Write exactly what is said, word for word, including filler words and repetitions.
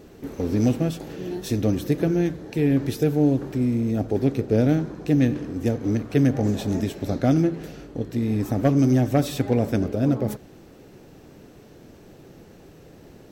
Ο Δήμος μας συντονιστήκαμε και πιστεύω ότι από εδώ και πέρα και με, και με επόμενες συναντήσεις που θα κάνουμε ότι θα βάλουμε μια βάση σε πολλά θέματα. Ένα από αυτά